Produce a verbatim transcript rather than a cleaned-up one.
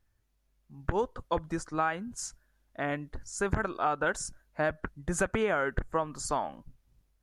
Both of these lines, and several others, have disappeared from the song.